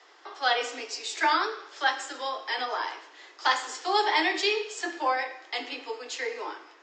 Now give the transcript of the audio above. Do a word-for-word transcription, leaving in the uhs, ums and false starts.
Pilates makes you strong, flexible, and alive. Class is full of energy, support, and people who cheer you on.